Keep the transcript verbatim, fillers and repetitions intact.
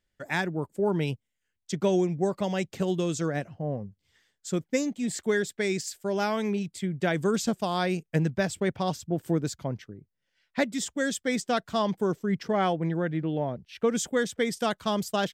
or ad work for me to go and work on my Killdozer at home. So thank you, Squarespace, for allowing me to diversify in the best way possible for this country. Head to squarespace dot com for a free trial when you're ready to launch. Go to squarespace dot com slash